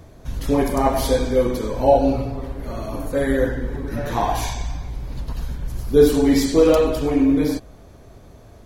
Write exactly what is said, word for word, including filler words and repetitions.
twenty-five percent go to Alton, uh, Fair, and Kosh. This will be split up between the